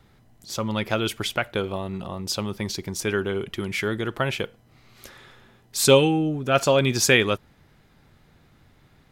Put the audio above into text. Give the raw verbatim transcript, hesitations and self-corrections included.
someone like Heather's perspective on, on some of the things to consider to, to ensure a good apprenticeship. So that's all I need to say. Let's